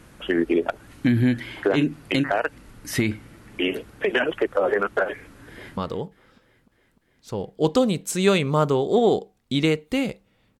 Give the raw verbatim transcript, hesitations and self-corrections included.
posibilidad. Uh-huh. Planificar sí. y señales que todavía no traen. 窓そう音に強い窓を入れて